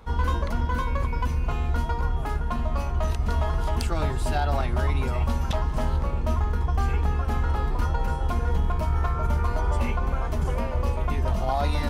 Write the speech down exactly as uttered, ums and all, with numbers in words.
Control your satellite radio. You do the volume.